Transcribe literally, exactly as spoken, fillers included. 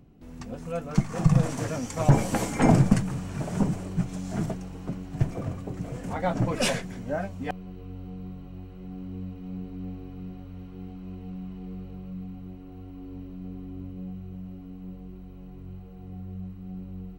Was, was, was, was, I got to push up. You got it? Yeah.